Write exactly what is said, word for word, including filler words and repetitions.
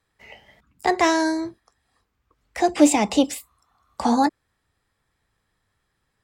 当当，科普小 tips， 口红